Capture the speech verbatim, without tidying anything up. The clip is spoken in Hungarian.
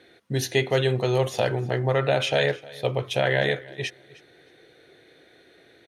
Büszkék vagyunk az országunk megmaradásáért, szabadságáért és